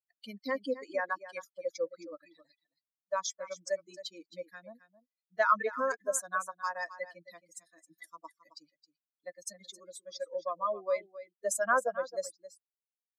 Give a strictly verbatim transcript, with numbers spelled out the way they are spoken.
کنټاکی په ایالت کې خپل چوکۍ وګټله. دا شپږم ځل دی چې میکانن د امریکا د سنا لپاره د کنټاکی څخه انتخابات ګټي. لکه څنګه چې ولسمشر اوباما وویل د سنا د مجلس